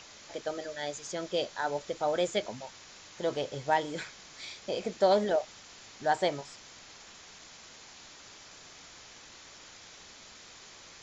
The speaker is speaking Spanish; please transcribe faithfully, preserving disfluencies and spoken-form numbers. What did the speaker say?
que tomen una decisión que a vos te favorece, como creo que es válido, que todos lo, lo hacemos.